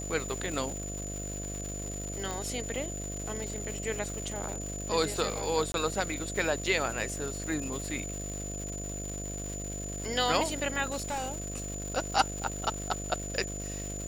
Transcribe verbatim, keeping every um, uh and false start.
Recuerdo que no. No, siempre. A mí siempre yo la escuchaba. O, esto, o son los amigos que la llevan a esos ritmos y... No, ¿no? A mí siempre me ha gustado.